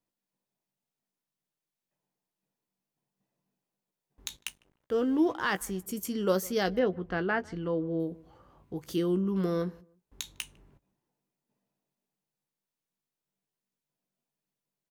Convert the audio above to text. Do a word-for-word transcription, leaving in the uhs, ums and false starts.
Tolú àti Títí lọ sí Abẹ́òkúta láti lọ wo òkè Olúmọ.